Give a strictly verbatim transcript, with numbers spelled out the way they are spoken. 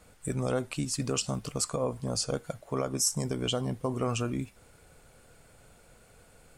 Jednoręki z widoczną troską o wniosek, a kulawiec z niedowierzaniem pogrążyli